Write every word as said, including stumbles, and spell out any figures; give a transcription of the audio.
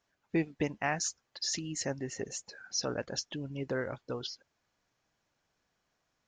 We've been asked to cease and desist, so let us do neither of those.